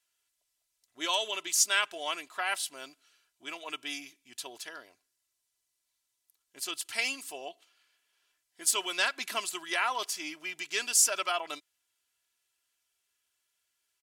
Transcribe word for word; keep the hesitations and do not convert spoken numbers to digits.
We all want to be Snap-on and Craftsman. We don't want to be utilitarian. And so it's painful. And so when that becomes the reality, we begin to set about on a